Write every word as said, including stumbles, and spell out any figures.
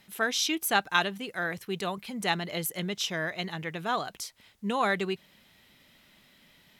first shoots up out of the earth, we don't condemn it as immature and underdeveloped, nor do we